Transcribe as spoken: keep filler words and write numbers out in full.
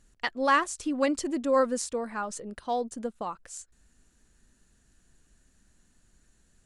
At last he went to the door of the storehouse and called to the fox.